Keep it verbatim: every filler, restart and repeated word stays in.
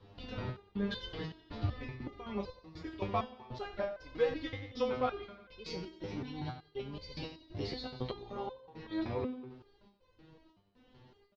Είσαι δεδομένα, δεν είσαι εσύ, δεν είσαι αυτό το μωρό.